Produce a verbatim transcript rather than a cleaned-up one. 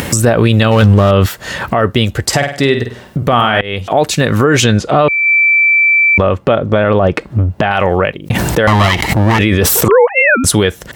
that we know and love are being protected by alternate versions of love, but they're like battle ready. They're like ready to throw with